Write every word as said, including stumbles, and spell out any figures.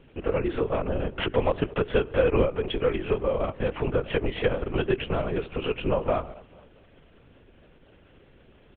realizowane przy pomocy P C P R u, a będzie realizowała Fundacja Misja Medyczna. Jest to rzecz nowa.